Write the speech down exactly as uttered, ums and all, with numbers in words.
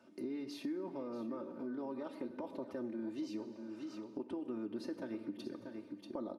et sur euh, ben, le regard qu'elle porte en termes de vision, de vision autour de, de cette agriculture. Voilà.